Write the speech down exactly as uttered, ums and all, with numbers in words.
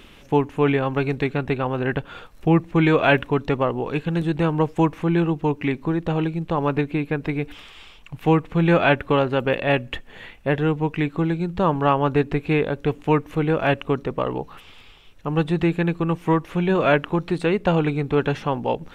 Portfolio, আমরা কিন্তু এখান থেকে আমাদের এটা পোর্টফোলিও অ্যাড করতে পারবো। এখানে যদি আমরা পোর্টফোলিওর উপর ক্লিক করি তাহলে কিন্তু আমাদেরকে এখান থেকে পোর্টফোলিও অ্যাড করা যাবে। অ্যাড অ্যাডের উপর ক্লিক করলে কিন্তু আমরা আমাদের থেকে একটা পোর্টফোলিও অ্যাড করতে পারবো। আমরা যদি এখানে কোনো পোর্টফোলিও অ্যাড করতে চাই তাহলে কিন্তু এটা সম্ভব।